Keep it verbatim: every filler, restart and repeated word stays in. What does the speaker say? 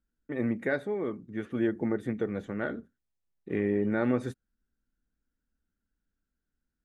En mi caso, yo estudié comercio internacional. Eh, nada más